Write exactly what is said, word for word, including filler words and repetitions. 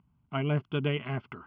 I left the day after.